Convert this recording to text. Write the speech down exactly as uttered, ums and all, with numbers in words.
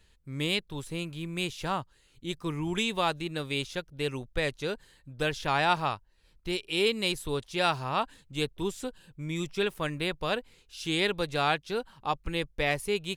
में तुसें गी म्हेशा इक रूढ़िवादी नवेशक दे रूपै च दर्शाया हा ते एह् नेईं सोचेआ हा जे तुस म्यूचुअल फंडें पर शेयर बजार च अपने पैसे गी